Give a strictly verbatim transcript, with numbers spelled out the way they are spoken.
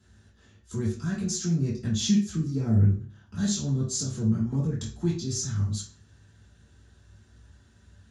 For if I can string it and shoot through the iron, I shall not suffer my mother to quit this house.